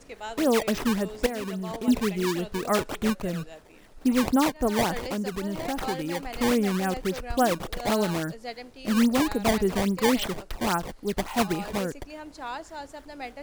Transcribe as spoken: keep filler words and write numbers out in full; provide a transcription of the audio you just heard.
Still, as he had said in his interview with the Archdeacon, he was not the less under the necessity of carrying out his pledge to Eleanor, and he went about his ungracious task with a heavy heart.